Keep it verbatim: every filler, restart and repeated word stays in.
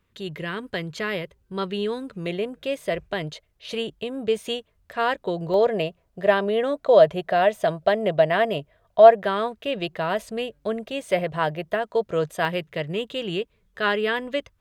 कि ग्राम पंचायत मविओंग मिलिम के सरपंच श्री इमबिसी खारकोंगोर ने ग्रामीणों को अधिकार संपन्न बनाने और गाँव के विकास में उनकी सहभागिता को प्रोत्साहित करने के लिए कार्यान्वित